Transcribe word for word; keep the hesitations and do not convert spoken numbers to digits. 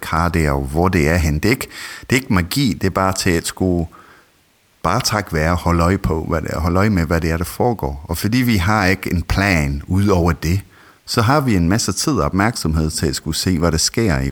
kar der, og hvor det er hen. Det er ikke, det er ikke magi, det er bare til at skulle bare trække vejr og holde øje på, hvad det er, holde øje med, hvad det er, der foregår. Og fordi vi har ikke en plan ud over det, så har vi en masse tid og opmærksomhed til at skulle se, hvad der sker i